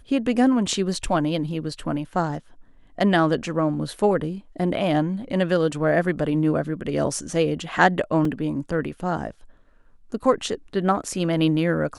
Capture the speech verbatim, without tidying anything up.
He had begun when she was twenty and he was twenty-five, and now that Jerome was forty, and Anne, in a village where everybody knew everybody else's age, had to own to being thirty-five, the courtship did not seem any nearer a